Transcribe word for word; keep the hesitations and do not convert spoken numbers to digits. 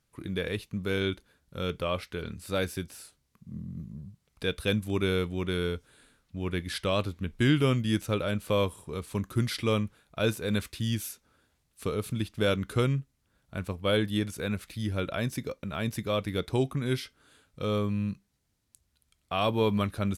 in der echten Welt äh, darstellen. Sei es jetzt, der Trend wurde, wurde, wurde gestartet mit Bildern, die jetzt halt einfach äh, von Künstlern als N F Ts veröffentlicht werden können. Einfach weil jedes N F T halt einzig, ein einzigartiger Token ist. Ähm, aber man kann